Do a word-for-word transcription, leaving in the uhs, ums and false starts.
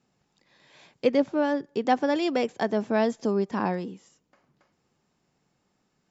it differ it definitely makes a difference to retirees